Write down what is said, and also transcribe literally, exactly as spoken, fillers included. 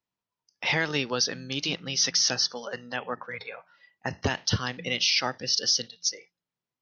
Herlihy was immediately successful in network radio, at that time in its sharpest ascendancy.